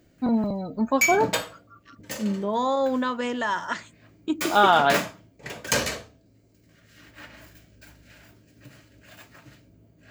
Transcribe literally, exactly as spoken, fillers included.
Mm, ¿un fósforo? No, una vela. Ay.